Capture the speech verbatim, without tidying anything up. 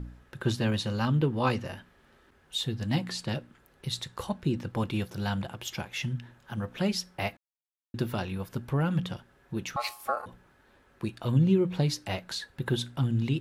because there is a lambda y there. So the next step is to copy the body of the lambda abstraction and replace x with the value of the parameter, which was four. We only replace x because only